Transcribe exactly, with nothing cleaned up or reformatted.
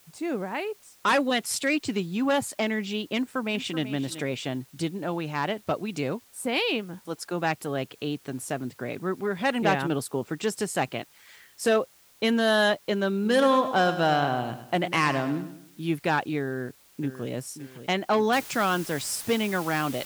too, right? I went straight to the U S Energy Information, Information Administration. Didn't know we had it, but we do. Same. Let's go back to like eighth and seventh grade. We're we're heading back yeah. to middle school for just a second. So in the in the middle of uh, an, an atom, atom, you've got your nucleus, nucleus, and electrons are spinning around it.